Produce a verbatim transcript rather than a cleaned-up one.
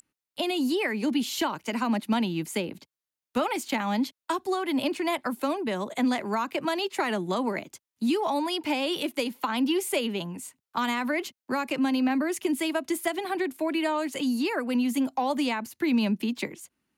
In a year, you'll be shocked at how much money you've saved. Bonus challenge, upload an internet or phone bill and let Rocket Money try to lower it. You only pay if they find you savings. On average, Rocket Money members can save up to seven hundred forty dollars a year when using all the app's premium features.